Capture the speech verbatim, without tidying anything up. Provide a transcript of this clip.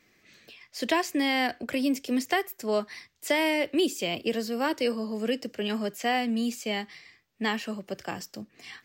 Сучасне українське мистецтво – це місія, і розвивати його, говорити про нього – це місія нашого подкасту.